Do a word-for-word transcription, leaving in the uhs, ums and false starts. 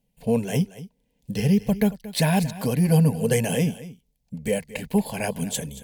फोनलाई धेरै पटक चार्ज गरिरहनु हुँदैन है, ब्याट्री पो खराब हुन्छ नि।